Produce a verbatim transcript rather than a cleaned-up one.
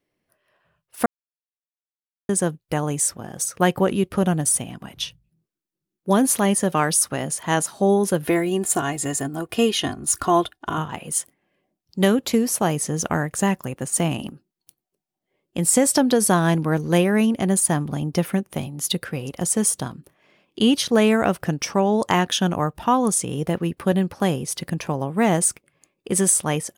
Of deli Swiss, like what you'd put on a sandwich. One slice of our Swiss has holes of varying sizes and locations called eyes. No two slices are exactly the same. In system design, we're layering and assembling different things to create a system. Each layer of control, action, or policy that we put in place to control a risk is a slice